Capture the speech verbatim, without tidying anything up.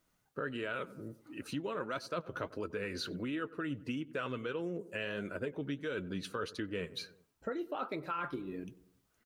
Bergie, if you want to rest up a couple of days, we are pretty deep down the middle, and I think we'll be good these first two games. Pretty fucking cocky, dude.